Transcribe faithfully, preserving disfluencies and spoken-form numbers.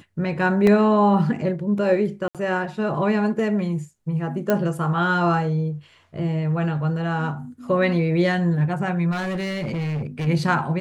Me cambió el punto de vista. O sea, yo obviamente mis, mis gatitos los amaba y eh, bueno, cuando era joven y vivía en la casa de mi madre, eh, que ella